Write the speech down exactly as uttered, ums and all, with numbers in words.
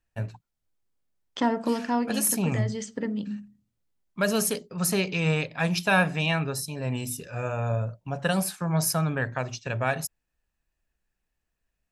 Quero colocar Mas alguém para cuidar assim, disso para mim. mas você, você, é, a gente está vendo, assim, Lenice, ah, uma transformação no mercado de trabalho